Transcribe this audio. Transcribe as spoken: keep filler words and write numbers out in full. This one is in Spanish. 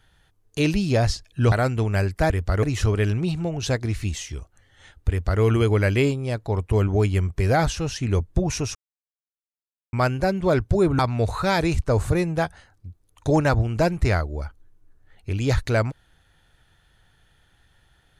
Elías, preparando un altar, preparó y sobre el mismo un sacrificio. Preparó luego la leña, cortó el buey en pedazos y lo puso, mandando al pueblo a mojar esta ofrenda con abundante agua. Elías clamó: